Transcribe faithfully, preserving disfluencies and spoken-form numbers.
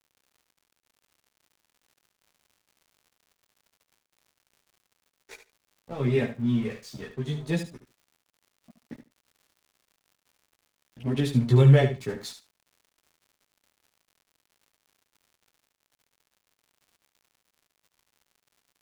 Oh yeah, yes, yeah. Would you just we're just doing magic tricks.